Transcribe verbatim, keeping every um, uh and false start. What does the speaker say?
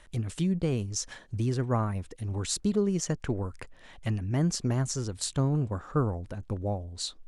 In a few days these arrived and were speedily set to work, and immense masses of stone were hurled at the walls.